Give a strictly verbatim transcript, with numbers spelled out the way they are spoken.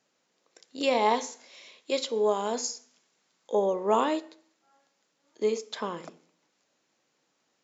Yes, it was all right this time.